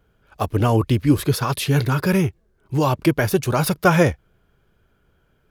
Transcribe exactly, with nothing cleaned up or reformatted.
اپنا O T P اس کے ساتھ شیئر نہ کریں۔ وہ آپ کے پیسے چرا سکتا ہے۔